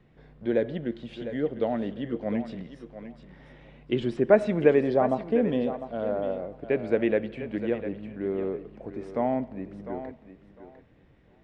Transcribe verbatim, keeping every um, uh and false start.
de la Bible qui figurent dans les Bibles qu'on utilise. Et je ne sais pas si vous avez déjà remarqué, mais euh, peut-être vous avez l'habitude de lire des Bibles protestantes, des Bibles